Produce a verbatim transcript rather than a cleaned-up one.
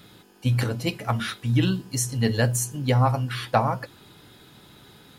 Die Kritik am Spiel ist in den letzten Jahren stark